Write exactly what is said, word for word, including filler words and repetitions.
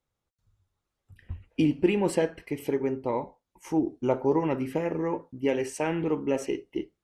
Il primo set che frequentò fu la Corona di Ferro di Alessandro Blasetti.